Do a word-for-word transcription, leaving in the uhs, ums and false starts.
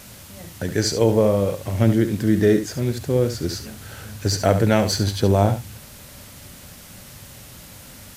I guess over one hundred three dates on this tour. It's, it's, it's, I've been out since July.